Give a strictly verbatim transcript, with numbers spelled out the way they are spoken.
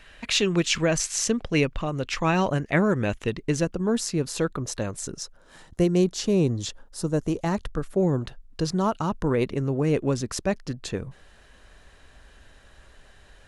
Action which rests simply upon the trial and error method is at the mercy of circumstances. They may change so that the act performed does not operate in the way it was expected to.